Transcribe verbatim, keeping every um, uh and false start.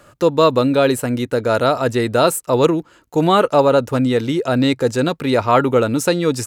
ಮತ್ತೊಬ್ಬ ಬಂಗಾಳಿ ಸಂಗೀತಗಾರ ಅಜಯ್ ದಾಸ್ ಅವರು ಕುಮಾರ್ ಅವರ ಧ್ವನಿಯಲ್ಲಿ ಅನೇಕ ಜನಪ್ರಿಯ ಹಾಡುಗಳನ್ನು ಸಂಯೋಜಿಸಿದ್ದಾರೆ.